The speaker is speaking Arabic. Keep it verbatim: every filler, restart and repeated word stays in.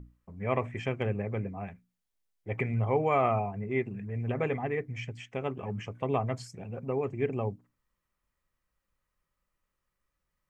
يعرف يشغل اللعيبه اللي معاه. لكن هو يعني ايه، لان اللعيبه اللي معاه ديت مش هتشتغل او مش هتطلع نفس الاداء دوت غير لو